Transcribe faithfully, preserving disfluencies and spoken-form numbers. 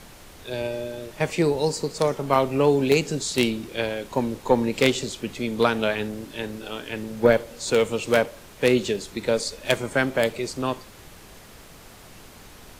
Uh, have you also thought about low latency uh, com communications between Blender and and uh, and web servers, web pages? Because FFmpeg is not